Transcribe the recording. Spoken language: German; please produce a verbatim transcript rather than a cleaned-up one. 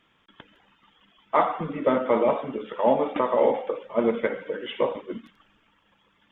Achten Sie beim Verlassen des Raumes darauf, dass alle Fenster geschlossen sind.